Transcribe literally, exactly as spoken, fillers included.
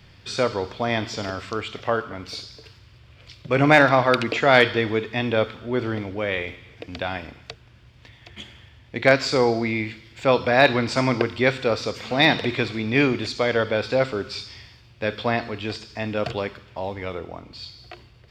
Several plants in our first apartments, but no matter how hard we tried, they would end up withering away and dying. It got so we felt bad when someone would gift us a plant because we knew, despite our best efforts, that plant would just end up like all the other ones.